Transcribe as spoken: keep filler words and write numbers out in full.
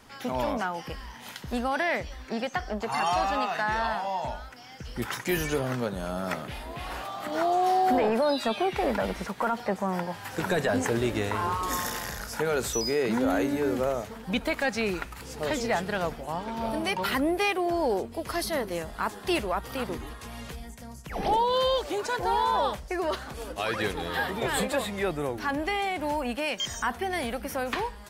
붓 쪽 어. 나오게. 이거를 이게 딱 이제 받쳐주니까. 아, 이게 두께 조절하는 거 아니야. 근데 이건 진짜 꿀팁이다, 그치? 젓가락 대고 하는 거. 끝까지 안 썰리게. 생활 속에 이 음. 아이디어가 밑에까지 칼질이 안 들어가고. 아. 근데 반대로 꼭 하셔야 돼요. 앞뒤로, 앞뒤로. 오, 괜찮다. 오, 이거 뭐. 아이디어네. 이거 진짜 신기하더라고. 반대로 이게 앞에는 이렇게 썰고